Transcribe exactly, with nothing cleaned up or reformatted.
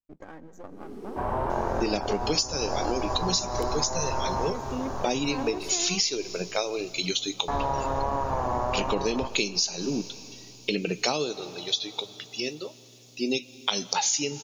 aynı zamanda. De la propuesta de valor. ¿Y cómo esa propuesta de valor va a ir en beneficio del mercado en el que yo estoy compitiendo? Recordemos que en salud, el mercado en donde yo estoy compitiendo tiene al paciente